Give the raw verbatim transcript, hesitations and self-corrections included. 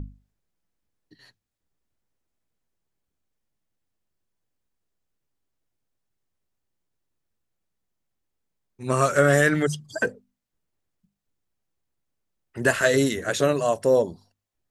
ما ما هي المشكله. ده حقيقي عشان الاعطال.